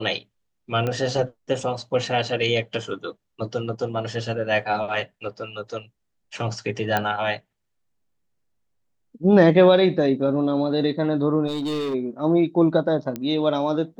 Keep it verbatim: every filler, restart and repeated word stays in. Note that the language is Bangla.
নাই। মানুষের সাথে সংস্পর্শে আসার এই একটা সুযোগ, নতুন নতুন মানুষের সাথে দেখা হয়, নতুন নতুন সংস্কৃতি জানা হয়। হম, একেবারেই তাই। কারণ আমাদের এখানে ধরুন এই যে আমি কলকাতায় থাকি, এবার আমাদের